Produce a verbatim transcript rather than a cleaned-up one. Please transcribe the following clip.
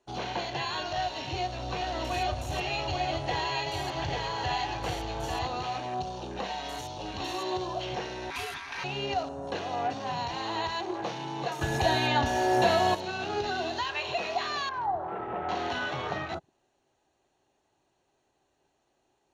And I love to hear the whippoorwill singing. Sound so good. Let me hear y'all.